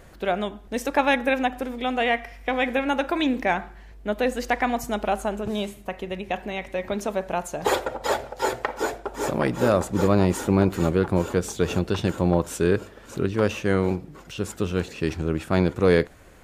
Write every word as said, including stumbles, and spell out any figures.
która, no, no jest to kawałek drewna, który wygląda jak kawałek drewna do kominka. No to jest dość taka mocna praca, to nie jest takie delikatne jak te końcowe prace. Sama idea zbudowania instrumentu na Wielką Orkiestrę Świątecznej Pomocy zrodziła się przez to, że chcieliśmy zrobić fajny projekt.